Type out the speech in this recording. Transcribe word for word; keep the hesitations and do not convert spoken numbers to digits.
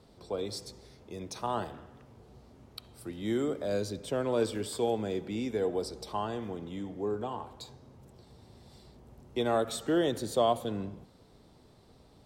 placed in time. For you, as eternal as your soul may be, there was a time when you were not. In our experience, it's often